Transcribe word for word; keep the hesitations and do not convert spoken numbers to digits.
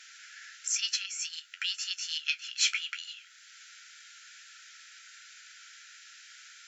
C G C, B T T and H P B.